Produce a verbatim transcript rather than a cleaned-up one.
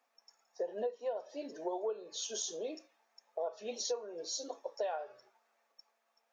Terna tiɣti-m d wawal n tsusmi ɣef yilsawen-nsen qeṭṭiɛen.